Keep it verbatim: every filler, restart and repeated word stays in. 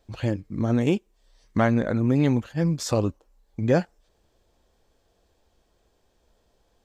مخام معنى ايه؟ معنى الالومنيوم الخام صلب. جه